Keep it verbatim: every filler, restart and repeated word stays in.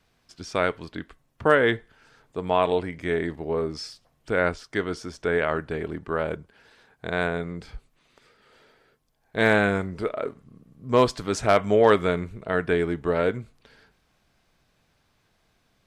disciples do pray, the model he gave was to ask, give us this day our daily bread. And and uh, most of us have more than our daily bread.